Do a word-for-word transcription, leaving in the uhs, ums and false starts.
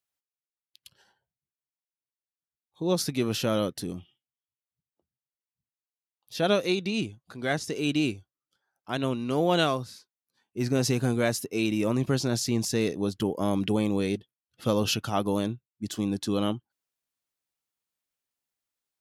Who else to give a shout out to? Shout out A D. Congrats to A D. I know no one else is going to say congrats to A D. The only person I've seen say it was um, Dwayne Wade, fellow Chicagoan, between the two of them.